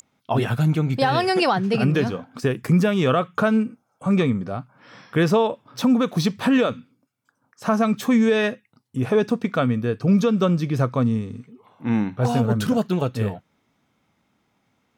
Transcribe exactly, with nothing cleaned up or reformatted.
어, 야간 경기 야간 경기 안 되겠네요. 안 되죠. 그래서 굉장히 열악한 환경입니다. 그래서 천구백구십팔 년 사상 초유의 이 해외 토픽감인데 동전 던지기 사건이 음. 발생을 아, 합니다. 들어봤던 것 같아요. 네.